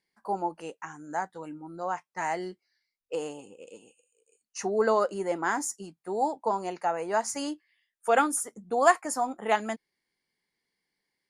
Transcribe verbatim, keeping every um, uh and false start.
como que anda, todo el mundo va a estar eh, chulo y demás, y tú con el cabello así, fueron dudas que son realmente